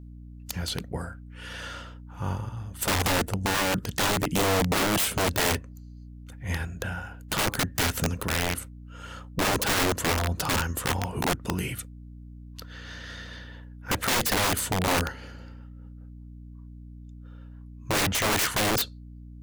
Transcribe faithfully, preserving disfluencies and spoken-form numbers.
as it were. Uh, Father, the Lord, the day that you arose from the dead and uh, conquered death in the grave, one time for all time for all who would believe. I pray today for my Jewish friends